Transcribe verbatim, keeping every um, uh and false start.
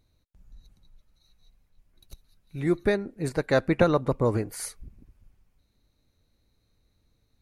Leupen is the capital of the province.